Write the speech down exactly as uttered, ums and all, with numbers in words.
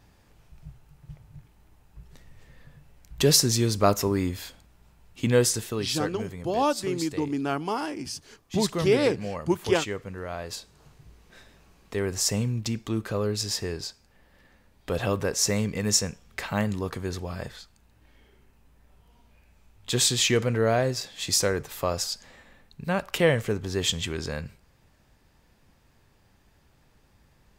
Just as he was about to leave, he noticed the filly start moving a bit, so he stayed. She squirmed a bit more before she opened her eyes. They were the same deep blue colors as his, but held that same innocent, kind look of his wife's. Just as she opened her eyes, she started to fuss, not caring for the position she was in.